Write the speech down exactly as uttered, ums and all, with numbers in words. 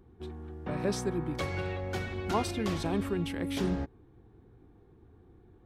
by Hester Beek. Master Design for Interaction